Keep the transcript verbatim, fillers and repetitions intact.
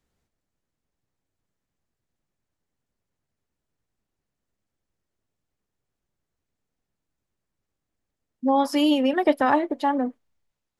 No, sí, dime que estabas escuchando.